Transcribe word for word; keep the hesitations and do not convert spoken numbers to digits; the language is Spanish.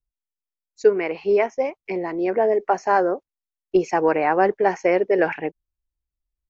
sumergíase en la niebla del pasado y saboreaba el placer de los recuerdos.